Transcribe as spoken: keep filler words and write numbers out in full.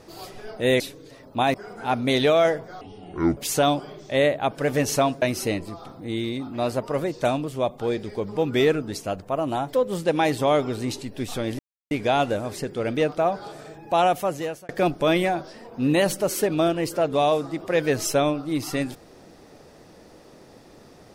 É, mas a melhor opção é a prevenção para incêndio. E nós aproveitamos o apoio do Corpo de Bombeiro do Estado do Paraná, todos os demais órgãos e instituições ligadas ao setor ambiental, para fazer essa campanha nesta Semana Estadual de Prevenção de Incêndios.